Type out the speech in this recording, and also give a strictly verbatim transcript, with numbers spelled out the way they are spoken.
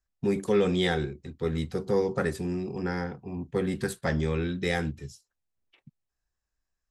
muy colonial. El pueblito todo parece un, una, un pueblito español de antes.